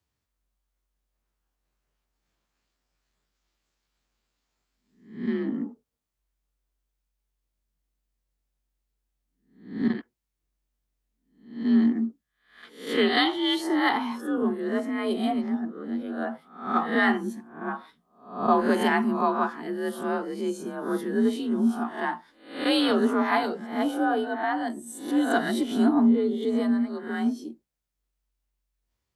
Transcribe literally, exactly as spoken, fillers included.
是，但是现在，哎，就是我觉得现在也面临着很多的这个啊乱子啊，包括家庭，包括孩子，所有的这些，我觉得这是一种挑战。所以有的时候还有还需要一个 balance， 就是怎么去平衡这之间的那个关系。